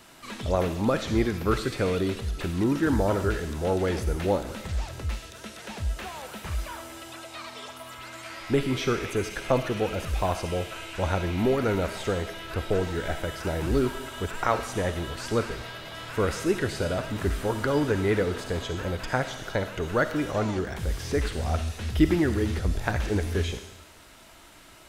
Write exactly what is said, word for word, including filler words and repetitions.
allowing much needed versatility to move your monitor in more ways than one, making sure it's as comfortable as possible while having more than enough strength to hold your F X nine loop without snagging or slipping. For a sleeker setup, you could forego the NATO extension and attach the clamp directly onto your F X six rod, keeping your rig compact and efficient.